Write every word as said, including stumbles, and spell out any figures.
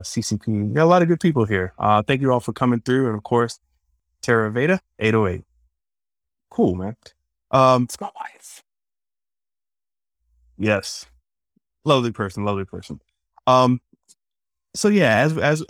C C P. We got a lot of good people here. Uh, thank you all for coming through. And of course, Theraveda eight oh eight. Cool, man. Um, it's my wife. Yes. Lovely person, lovely person. Um, so yeah, as, as,